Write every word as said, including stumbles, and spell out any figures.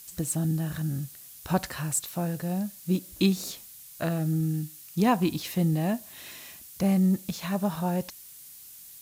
besonderen Podcast-Folge, wie ich, ähm, ja, wie ich finde. Denn ich habe heute